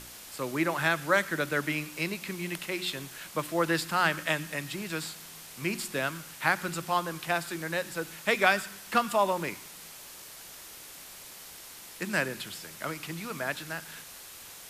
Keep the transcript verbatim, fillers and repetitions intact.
So we don't have record of there being any communication before this time. And, and Jesus meets them, happens upon them casting their net and says, hey guys, come follow me. Isn't that interesting? I mean, can you imagine that?